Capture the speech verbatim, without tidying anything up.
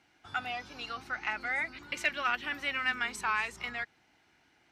American Eagle forever, except a lot of times they don't have my size and they're